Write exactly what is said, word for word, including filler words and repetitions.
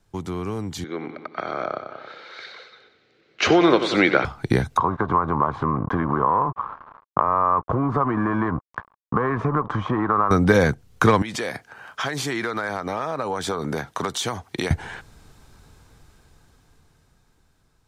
부들은 지금 아... 초는 없습니다. 예, 거기까지만 좀 말씀드리고요. 아, 공삼일일 님 매일 새벽 두 시에 일어나는데 그럼 이제 한 시에 일어나야 하나라고 하셨는데 그렇죠? 예.